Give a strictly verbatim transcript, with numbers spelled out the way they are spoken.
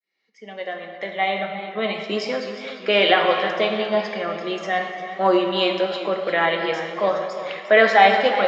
sino que también te trae los mismos beneficios que las otras técnicas que no utilizan movimientos corporales y esas cosas. Pero sabes que pues